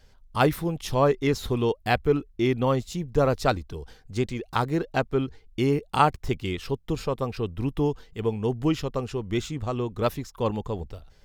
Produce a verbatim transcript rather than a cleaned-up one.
iPhone ছয় S হল Apple এ নয় চিপ দ্বারা চালিত, যেটির আগের অ্যাপল এ আট থেকে সত্তর শতাংশ দ্রুত এবং নব্বই শতাংশ বেশি ভাল গ্রাফিক্স কর্মক্ষমতা